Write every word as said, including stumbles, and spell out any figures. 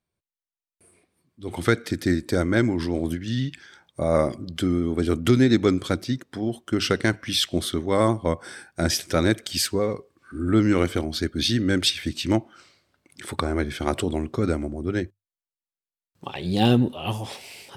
Donc en fait, tu étais à même aujourd'hui, à de on va dire, donner les bonnes pratiques pour que chacun puisse concevoir, heu, un site internet qui soit le mieux référencé possible, même si effectivement, il faut quand même aller faire un tour dans le code à un moment donné. Ouais, il y a un alors,